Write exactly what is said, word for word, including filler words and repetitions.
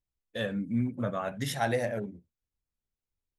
آم، ما بعديش عليها قوي.